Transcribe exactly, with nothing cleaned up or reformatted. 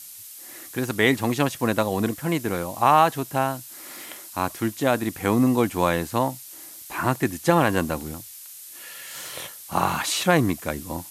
그래서 매일 정신없이 보내다가 오늘은 편히 들어요. 아, 좋다. 아, 둘째 아들이 배우는 걸 좋아해서 방학 때 늦잠을 안 잔다고요? 아, 실화입니까, 이거?